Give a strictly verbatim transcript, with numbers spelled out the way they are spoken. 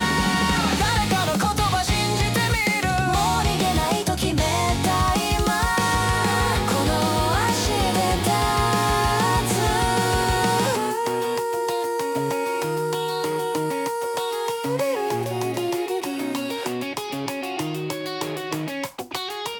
誰かの言葉信じてみる。もう逃げないと決めた今、この足で立つ。